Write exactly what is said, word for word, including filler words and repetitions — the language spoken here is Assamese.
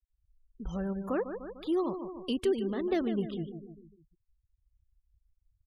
ভয়ংকৰ কিয়? এইটো ইমান দামী নেকি?